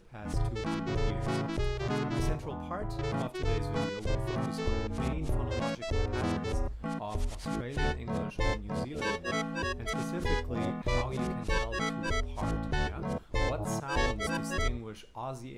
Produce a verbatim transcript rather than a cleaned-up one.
past two years. The central part of today's video will focus on the main phonological patterns of Australian English or New Zealand English, and specifically how you can tell the two apart. Yeah? What sounds distinguish Aussie